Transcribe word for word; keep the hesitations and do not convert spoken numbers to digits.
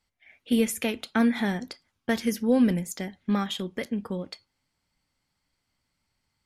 He escaped unhurt, but his War Minister, Marshal Bittencourt.